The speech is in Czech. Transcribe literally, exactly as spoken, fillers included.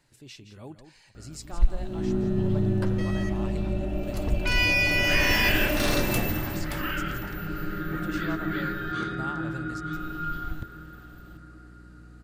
Fishy Growth získáte až po polovení požadované váhy a nebude potěšila také drobná, ale velmi